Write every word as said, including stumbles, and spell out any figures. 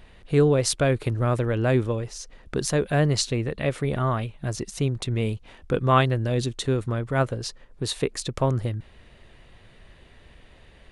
He always spoke in rather a low voice, but so earnestly that every eye, as it seemed to me, but mine and those of two of my brothers, was fixed upon him.